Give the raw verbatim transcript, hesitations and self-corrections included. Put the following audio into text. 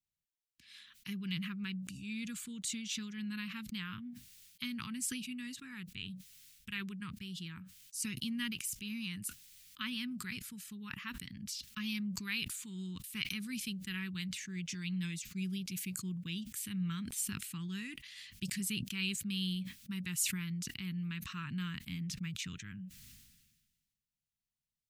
I wouldn't have my beautiful two children that I have now. And honestly, who knows where I'd be? But I would not be here. So in that experience, I am grateful for what happened. I am grateful for everything that I went through during those really difficult weeks and months that followed, because it gave me my best friend and my partner and my children.